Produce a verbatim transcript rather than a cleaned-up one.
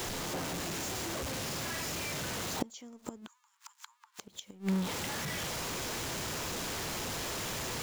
Сначала подумай, потом отвечай мне.